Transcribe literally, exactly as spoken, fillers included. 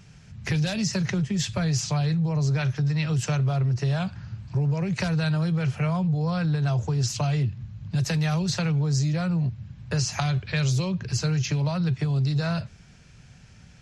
کرداری سەرکەوتوی سوپای ئیسرائیل بۆ ڕزگارکردنی ئەو چوار بارمتەیە ڕوبەڕووی کاردانەوەی بەرفراوان بووە لە ناوخۆی ئیسرائیل. نەتەنیاهو سەرۆکوەزیران و ئیسحاق هێرزۆگ سەرۆکی وڵات لە پەیوەندیدا